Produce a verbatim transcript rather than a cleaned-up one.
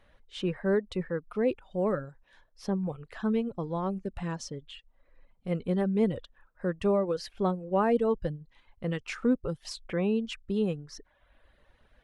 she heard to her great horror someone coming along the passage, and in a minute her door was flung wide open, and a troop of strange beings